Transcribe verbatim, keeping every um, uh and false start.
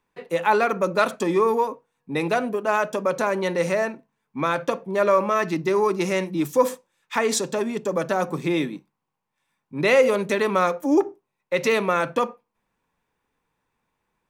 e alarba gartoyowo nde ganduɗa toɓata nyande hen ma top nyalawmaji dewoji hen ɗi fof hayso tawi toɓata ko heewi. Nde yontere ma ɓuuɓ ete ma top